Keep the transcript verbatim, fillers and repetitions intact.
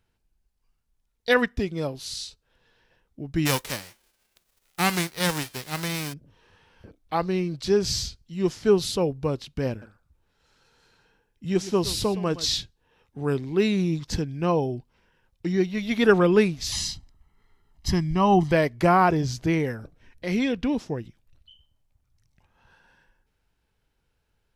everything else will be okay. I mean, everything. I mean, I mean, just you'll feel so much better. You feel, feel so, so much, much relieved to know you, you you get a release to know that God is there and He'll do it for you.